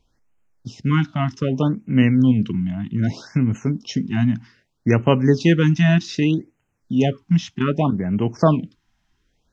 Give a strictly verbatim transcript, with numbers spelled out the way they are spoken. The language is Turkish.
İsmail Kartal'dan memnundum ya. İnanır mısın? Çünkü yani yapabileceği bence her şeyi yapmış bir adam yani. doksan